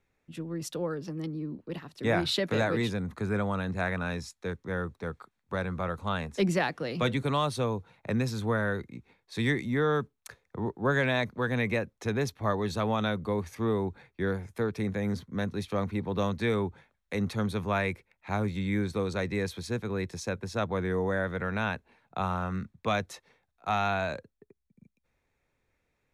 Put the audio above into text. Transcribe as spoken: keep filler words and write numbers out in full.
jewelry stores, and then you would have to yeah, reship it. for that which, reason, because they don't want to antagonize their, their their bread and butter clients. Exactly. But you can also, and this is where, so you're you're we're gonna we're gonna get to this part, which I want to go through your thirteen things mentally strong people don't do, in terms of like how you use those ideas specifically to set this up, whether you're aware of it or not. Um, but uh,